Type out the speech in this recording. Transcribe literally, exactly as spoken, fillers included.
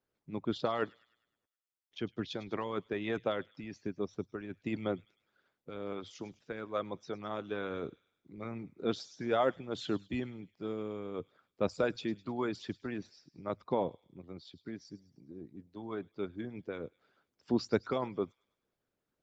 nuk është art që përqendrohet te jeta e artistit ose për jetimet uh, shumë të thella emocionale, është si art në shërbim të, të asaj që i duhet Shqipërisë në atë kohë. Do të thënë Shqipërisë i, i duhet të hynte, të fuste këmbët